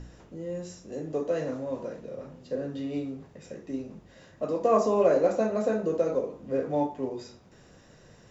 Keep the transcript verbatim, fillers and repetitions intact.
yes then DOTA is like more of like the challenging exciting but DOTA also like last time last time DOTA got more pros